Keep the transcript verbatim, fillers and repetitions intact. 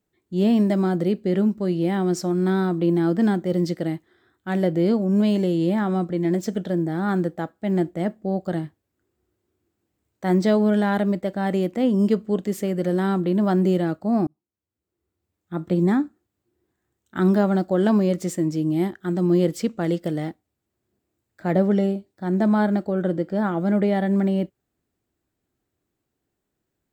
ஏன் இந்த மாதிரி பெரும் பொய்யை அவன் சொன்னான் அப்படின்னாவது நான் தெரிஞ்சுக்கிறேன். அல்லது உண்மையிலேயே அவன் அப்படி நினச்சிக்கிட்டு இருந்தா அந்த தப்பெண்ணத்தை போக்குறேன். தஞ்சாவூரில் ஆரம்பித்த காரியத்தை இங்கே பூர்த்தி செய்திடலாம் அப்படின்னு வந்தீராக்கும். அப்படின்னா அங்கே அவனை கொல்ல முயற்சி செஞ்சீங்க, அந்த முயற்சி பலிக்கலை. கடவுளே, கந்தமாறனை கொல்றதுக்கு அவனுடைய அரண்மனையை